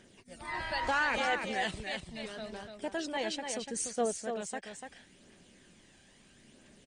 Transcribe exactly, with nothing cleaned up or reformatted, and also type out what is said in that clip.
Tak, świetnie. Katarzyna Jasiak, sołtys Sołectwa Klasak.